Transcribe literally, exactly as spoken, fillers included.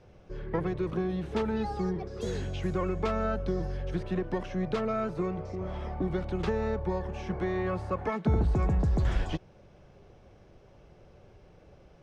En vrai de vrai il faut les sous. Je suis dans le bateau, je vais skier ports, je suis dans la zone. Ouverture des portes, je suis payé, ça parle de somme.